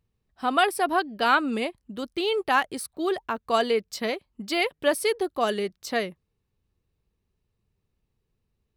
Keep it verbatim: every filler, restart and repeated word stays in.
हमरसभक गाममे दू तीनटा इस्कूल आ कॉलेज छै जे प्रसिद्ध कॉलेज छै।